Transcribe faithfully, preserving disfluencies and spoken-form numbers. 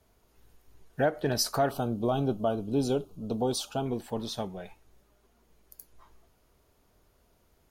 Wrapped in a scarf and blinded by the blizzard, the boys scrambled for the subway.